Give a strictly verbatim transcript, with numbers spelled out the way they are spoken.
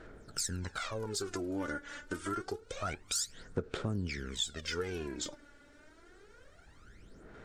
In the columns of the water, the vertical pipes, the plungers, the drains.